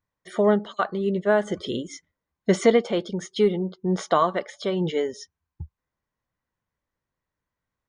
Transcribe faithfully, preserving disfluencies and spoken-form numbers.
foreign partner universities, facilitating student and staff exchanges.